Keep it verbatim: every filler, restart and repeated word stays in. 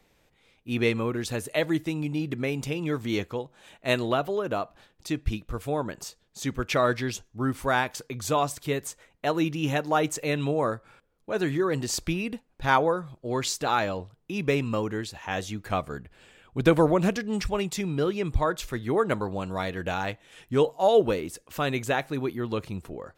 eBay Motors has everything you need to maintain your vehicle and level it up to peak performance. Superchargers, roof racks, exhaust kits, L E D headlights, and more. Whether you're into speed, power, or style, eBay Motors has you covered. With over one hundred twenty-two million parts for your number one ride or die, you'll always find exactly what you're looking for.